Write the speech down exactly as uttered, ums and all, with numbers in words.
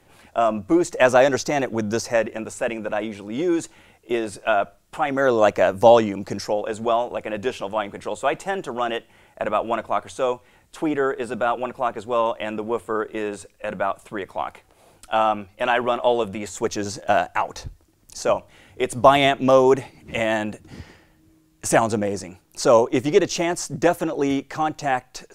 Um, Boost, as I understand it with this head and the setting that I usually use, is uh, primarily like a volume control as well, like an additional volume control. So I tend to run it at about one o'clock or so. Tweeter is about one o'clock as well, and the woofer is at about three o'clock. Um, and I run all of these switches uh, out. So it's biamp mode, and it sounds amazing. So if you get a chance, definitely contact